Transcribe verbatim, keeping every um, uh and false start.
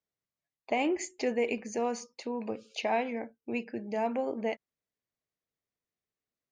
Thanks to the exhaust turbocharger, we could double the